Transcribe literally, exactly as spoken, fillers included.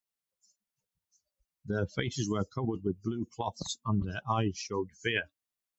Their faces were covered with blue cloths and their eyes showed fear.